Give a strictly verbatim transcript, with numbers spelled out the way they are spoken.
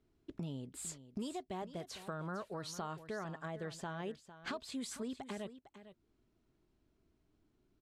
Needs. Need a bed that's firmer or softer on either side? Helps you sleep at a